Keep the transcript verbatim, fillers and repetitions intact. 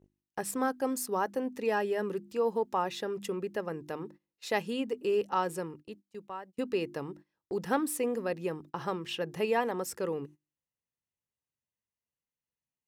अस्माकं स्वातन्त्र्याय मृत्योः पाशं चुम्बितवन्तं शहीद ए आज़म् इत्युपाध्युपेतं उधम् सिङ्ग् वर्यम् अहं श्रद्धया नमस्करोमि।